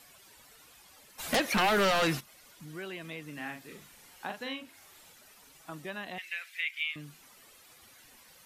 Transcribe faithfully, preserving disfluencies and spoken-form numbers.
It's hard with all these really amazing actors. I think I'm gonna end up picking